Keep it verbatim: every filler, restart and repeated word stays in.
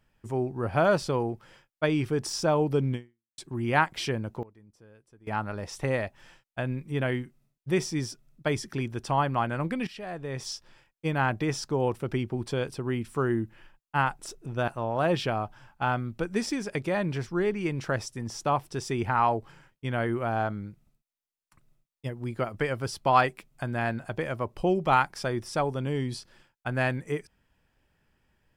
rehearsal favoured sell the news reaction, according to, to the analyst here. And, you know, this is basically the timeline. And I'm going to share this in our Discord for people to, to read through at their leisure. Um, but this is, again, just really interesting stuff to see how, you know, um, you know, we got a bit of a spike and then a bit of a pullback. So sell the news, and then it